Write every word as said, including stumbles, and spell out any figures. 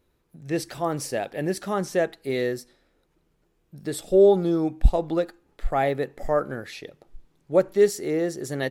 this concept. And this concept is this whole new public-private partnership. What this is, is an